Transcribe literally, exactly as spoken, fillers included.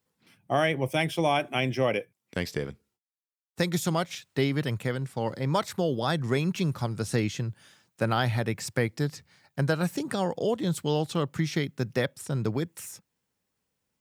All right. Well, thanks a lot. I enjoyed it. Thanks, David. Thank you so much, David and Kevin, for a much more wide-ranging conversation than I had expected, and that I think our audience will also appreciate the depth and the width.